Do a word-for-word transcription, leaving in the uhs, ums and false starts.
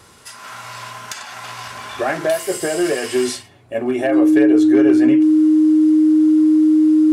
Grind back the feathered edges, and we have a fit as good as any